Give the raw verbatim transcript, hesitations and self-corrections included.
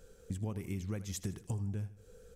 is what it is registered under.